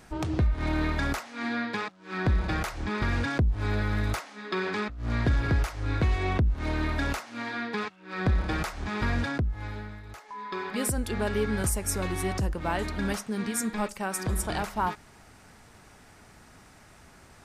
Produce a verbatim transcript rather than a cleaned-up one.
Wir sind Überlebende sexualisierter Gewalt und möchten in diesem Podcast unsere Erfahrungen